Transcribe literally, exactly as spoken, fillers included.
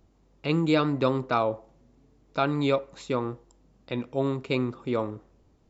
Ngiam Tong Dow Tan Yeok Seong and Ong Keng Yong